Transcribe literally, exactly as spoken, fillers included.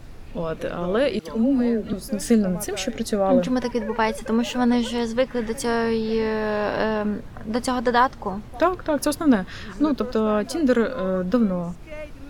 От, але і тому ми ну, сильно над цим ще працювали. Чому так відбувається? Тому що вони ж звикли до цієї, до цього додатку? Так, так, це основне. Ну, тобто Tinder давно